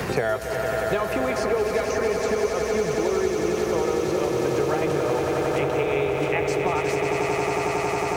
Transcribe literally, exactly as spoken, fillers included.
Tara. Now, a few weeks ago, we got treated to a few blurry leaked photos of the Durango, aka the Xbox